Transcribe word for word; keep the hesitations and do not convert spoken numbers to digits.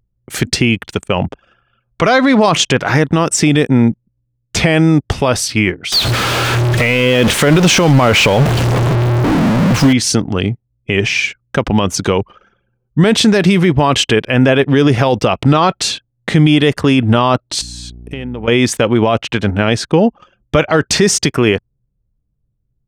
fatigued the film. But I rewatched it. I had not seen it in ten plus years. And friend of the show, Marshall, recently-ish, a couple months ago, mentioned that he rewatched it and that it really held up. Not comedically, not in the ways that we watched it in high school, but artistically